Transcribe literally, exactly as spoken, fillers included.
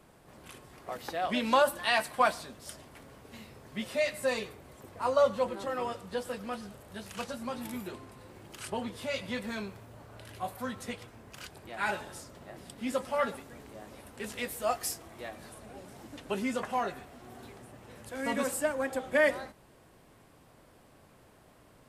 Ourselves. We must ask questions. We can't say, I love Joe Paterno just as much as just, but just as much as you do. But we can't give him a free ticket yes. out of this. Yes. He's a part of it. Yes. It's, it sucks. Yes. But he's a part of it. Tony so Dorsett went to pay.